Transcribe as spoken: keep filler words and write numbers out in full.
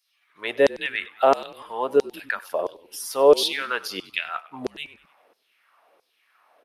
މިދެންނެވި އާ ހޯދުންތަކަށް ފަހު ސޯޝިއޮލޮޖީގައި މުޅިން